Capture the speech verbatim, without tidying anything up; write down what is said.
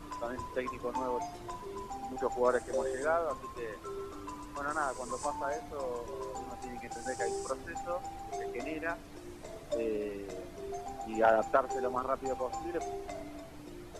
con ese técnico nuevo, muchos jugadores que hemos llegado, así que, bueno, nada, cuando pasa eso, uno tiene que entender que hay un proceso que se genera eh, y adaptarse lo más rápido posible.